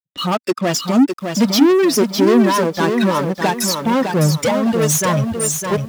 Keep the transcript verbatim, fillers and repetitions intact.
Pop the question. The jewelers at jewelers dot com have got sparkles down to a science.